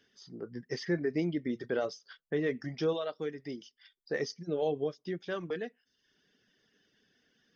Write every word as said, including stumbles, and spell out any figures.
Aslında eskiden dediğin gibiydi biraz. Bence güncel olarak öyle değil. Mesela eskiden o Wolf Team falan böyle